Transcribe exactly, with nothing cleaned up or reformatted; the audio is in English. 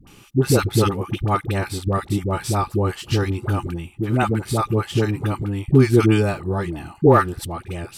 This episode of Wookie Podcast is brought to you by Southwest Trading Company. If you've not been to Southwest Trading Company, please go do that right now. Or after this podcast.